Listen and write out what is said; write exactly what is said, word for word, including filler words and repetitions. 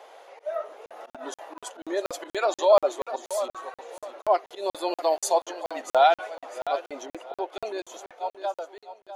nos, nos primeiros, nas primeiras horas do apocalipse. Então aqui nós vamos dar um salto de qualidade no atendimento, colocando esse hospital cada vez